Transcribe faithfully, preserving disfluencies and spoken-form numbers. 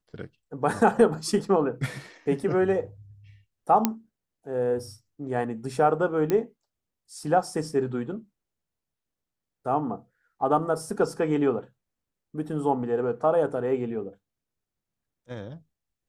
direkt. Bayağı başhekim oluyor. Peki böyle tam e, yani dışarıda böyle silah sesleri duydun. Tamam mı? Adamlar sıka sıka geliyorlar. Bütün zombileri böyle taraya taraya geliyorlar. E